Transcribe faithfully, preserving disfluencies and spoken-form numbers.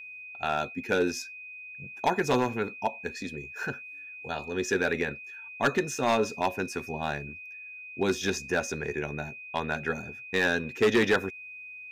uh, because Arkansas' offensive, oh, excuse me, wow, let me say that again. Arkansas's offensive line was just decimated on that on that drive, and K J Jefferson